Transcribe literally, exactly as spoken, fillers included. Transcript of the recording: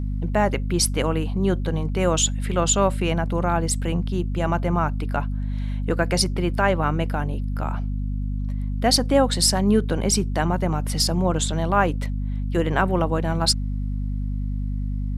Päätepiste oli Newtonin teos Philosophiae Naturalis Principia Mathematica, joka käsitteli taivaan mekaniikkaa. Tässä teoksessa Newton esittää matemaattisessa muodossa ne lait, joiden avulla voidaan laskea